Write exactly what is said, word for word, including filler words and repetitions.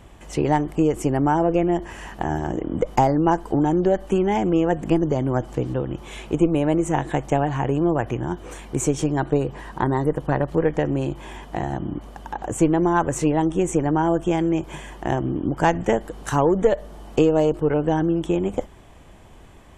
ශ්‍රී ලංකීය සිනමාව ගැන ඇල්මක් උනන්දුවක් තියෙන අය මේවත් ගැන දැනුවත් වෙන්න ඕනේ. ඉතින් මෙවැනි සාකච්ඡාවල් හරීම වටිනවා. විශේෂයෙන් අපේ අනාගත පරපුරට මේ සිනමාව ශ්‍රී ලංකීය සිනමාව කියන්නේ මොකද්ද? කවුද ඒවයේ පුරෝගාමීන් කියන එක